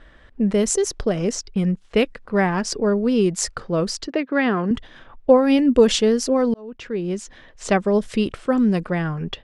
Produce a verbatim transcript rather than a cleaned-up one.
This is placed in thick grass or weeds close to the ground, or in bushes or low trees several feet from the ground.